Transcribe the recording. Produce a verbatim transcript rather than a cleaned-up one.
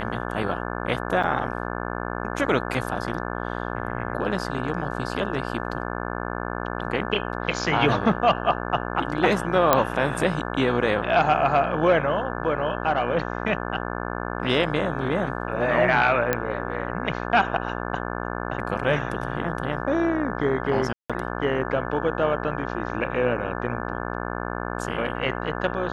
Ahí va. Esta yo creo que es fácil. ¿Cuál es el idioma oficial de Egipto? ¿Okay? ¿Qué sé yo? Árabe. Inglés no, francés y hebreo. Ajá, ajá. Bueno, bueno, árabe. Bien, bien, muy bien. Árabe, bien, bien. Correcto, está bien, está bien. Eh, que, que, que tampoco estaba tan difícil, es verdad, tiene un punto. Sí. Pues, esta puede